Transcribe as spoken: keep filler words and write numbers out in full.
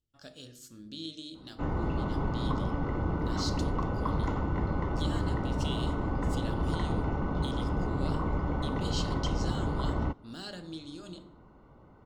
mwaka elfu mbili na kumi na mbili na Stop Koni. Jana pekee filamu hiyo ilikuwa imeshatizamwa mara milioni